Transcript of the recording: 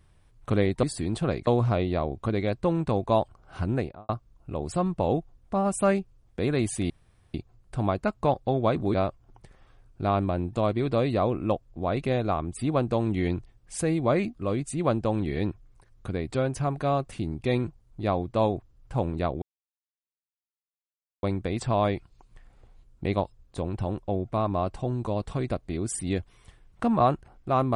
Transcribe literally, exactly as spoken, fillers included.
佢哋都選出嚟都係由佢哋嘅東道國肯尼亞、盧森堡、巴西、比利時同埋德國奧委會嘅難民代表隊有六位嘅男子運動員，四位女子運動員，佢哋將參加田徑、柔道同游泳比賽。美國總統奧巴馬通過推特表示，今晚難民